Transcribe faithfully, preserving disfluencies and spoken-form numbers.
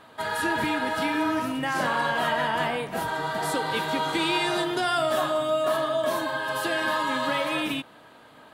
to be with you tonight. So if you're feeling